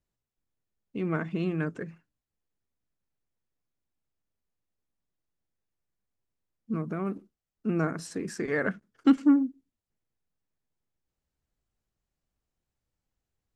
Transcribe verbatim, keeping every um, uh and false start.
Imagínate. No tengo. No, sí, sí era.